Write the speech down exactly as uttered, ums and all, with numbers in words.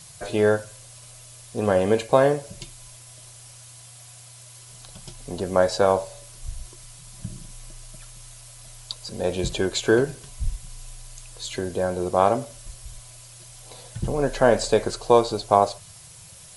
here in my image plane and give myself some edges to extrude. Extrude down to the bottom. I want to try and stick as close as possible